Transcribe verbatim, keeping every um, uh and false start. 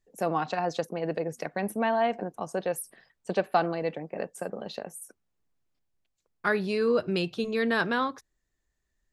So matcha has just made the biggest difference in my life. And it's also just such a fun way to drink it. It's so delicious. Are you making your nut milk?